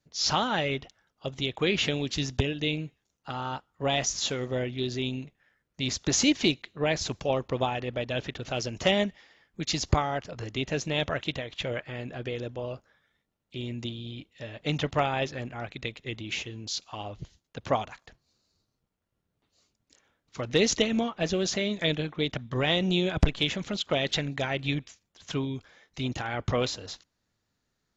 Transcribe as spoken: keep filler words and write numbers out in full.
side of the equation, which is building a REST server using the specific REST support provided by Delphi two thousand ten, which is part of the DataSnap architecture and available in the uh, Enterprise and Architect editions of the product. For this demo, as I was saying, I'm going to create a brand new application from scratch and guide you through the entire process.